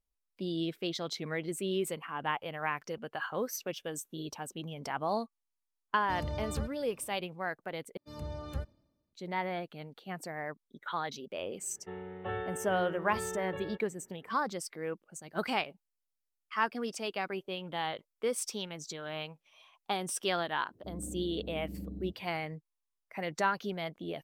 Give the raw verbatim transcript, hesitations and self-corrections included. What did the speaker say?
the facial tumor disease and how that interacted with the host, which was the Tasmanian devil. Um, and it's really exciting work, but it's genetic and cancer ecology based. And so the rest of the ecosystem ecologist group was like, okay, how can we take everything that this team is doing and scale it up and see if we can kind of document the